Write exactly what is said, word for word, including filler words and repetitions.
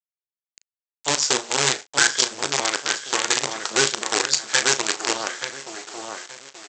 Also, only a fraction of one monitor running on a collision course heavily collide.